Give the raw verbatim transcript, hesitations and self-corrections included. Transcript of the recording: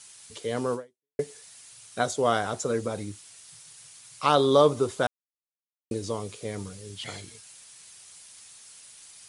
camera right here. That's why I tell everybody, I love the fact that it is on camera in China.